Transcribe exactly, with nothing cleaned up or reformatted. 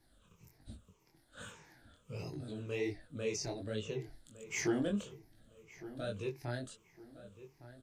Well, a little May May celebration. May Truman. Truman. I did find. I did find.